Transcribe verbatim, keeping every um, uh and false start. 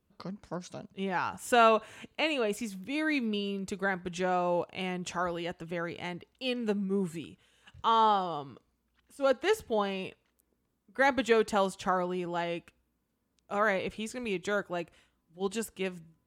Good person. Yeah. So anyways, he's very mean to Grandpa Joe and Charlie at the very end in the movie. Um, so at this point, Grandpa Joe tells Charlie, like, all right, if he's going to be a jerk, like, we'll just give